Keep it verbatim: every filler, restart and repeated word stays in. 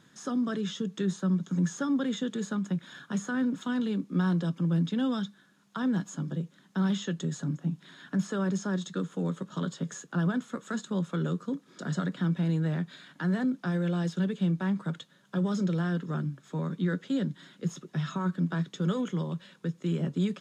Somebody should do something. Somebody should do something. I signed, finally manned up and went, you know what? I'm that somebody, and I should do something. And so I decided to go forward for politics. And I went, for, first of all, for local. I started campaigning there. And then I realised when I became bankrupt, I wasn't allowed to run for European. It's I harkened back to an old law with the uh, the U K